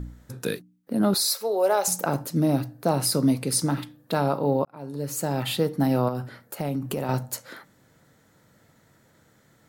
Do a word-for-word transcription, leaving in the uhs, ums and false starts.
Det är nog svårast att möta så mycket smärta, och alldeles särskilt när jag tänker att